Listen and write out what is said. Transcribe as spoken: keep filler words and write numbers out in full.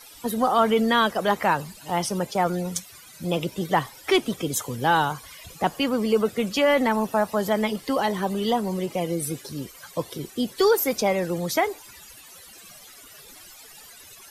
Semua orang dengar kat belakang. Rasa macam negatif lah ketika di sekolah. Tapi bila bekerja, nama Farah Fauzana itu alhamdulillah memberikan rezeki. Okey, itu secara rumusan.